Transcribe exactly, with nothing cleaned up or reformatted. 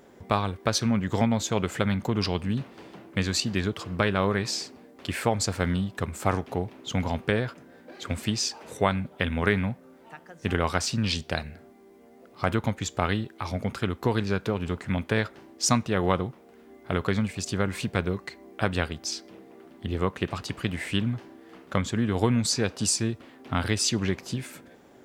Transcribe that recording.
On parle pas seulement du grand danseur de flamenco d'aujourd'hui, mais aussi des autres bailadores qui forment sa famille, comme Farruko, son grand-père, son fils Juan El Moreno, et de leurs racines gitanes. Radio Campus Paris a rencontré le co-réalisateur du documentaire Santi Aguado à l'occasion du festival FIPADOC à Biarritz. Il évoque les partis pris du film, comme celui de renoncer à tisser un récit objectif